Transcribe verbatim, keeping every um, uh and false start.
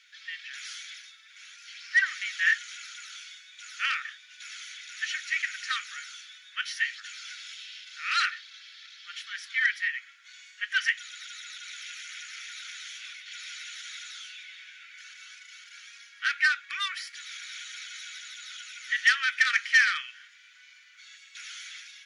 ninjas. They don't need that. Ah! I should have taken the top route. Much safer. Ah! Much less irritating. That does it! I've got boost! And now I've got a cow.